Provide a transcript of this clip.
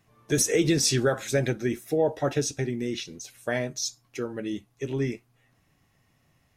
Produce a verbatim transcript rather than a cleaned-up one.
This agency represented the four participating nations: France, Germany, Italy,